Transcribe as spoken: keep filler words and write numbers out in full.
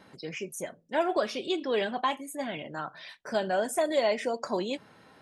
解决事情。那如果是印度人和巴基斯坦人呢，可能相对来说口音